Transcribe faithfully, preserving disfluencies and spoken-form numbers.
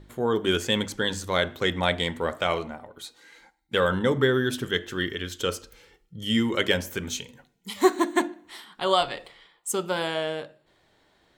For it'll be the same experience as if I had played my game for a thousand hours. There are no barriers to victory. It is just you against the machine. I love it. So the